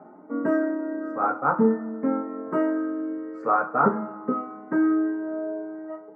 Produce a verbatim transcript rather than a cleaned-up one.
slide back, slide back,